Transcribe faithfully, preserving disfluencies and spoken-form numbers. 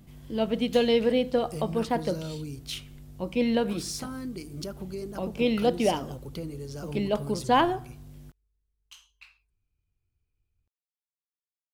Lo petito libretto ho posato chi? O chi l'ho visto? O chi l'ho tirato? O chi l'ho cursato?